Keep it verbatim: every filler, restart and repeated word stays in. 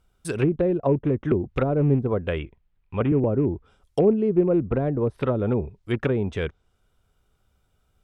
Retail అవుట్లెట్లు ప్రారంభించబడ్డాయి మరియు వారు only Vimal brand వస్త్రాలను విక్రయించారు.